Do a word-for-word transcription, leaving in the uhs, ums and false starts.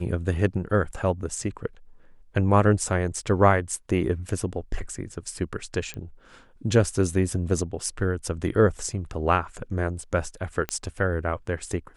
of the hidden earth held this secret, and modern science derides the invisible pixies of superstition, just as these invisible spirits of the earth seem to laugh at man's best efforts to ferret out their secrets.